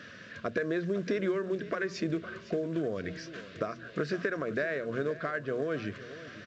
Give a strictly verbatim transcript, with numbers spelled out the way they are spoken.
Até mesmo o interior muito parecido com o do Onix, tá? Para vocês terem uma ideia, o Renault Kardian hoje